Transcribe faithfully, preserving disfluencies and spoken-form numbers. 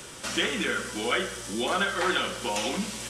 Say there, boy. Wanna earn a bone?